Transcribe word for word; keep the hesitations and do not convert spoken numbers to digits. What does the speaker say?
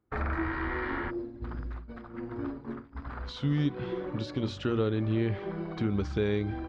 Sweet. I'm just gonna strut on in here, doing my thing.